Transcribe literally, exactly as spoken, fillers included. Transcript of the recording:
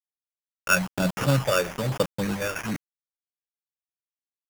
Un train, par exemple, ça prend une énergie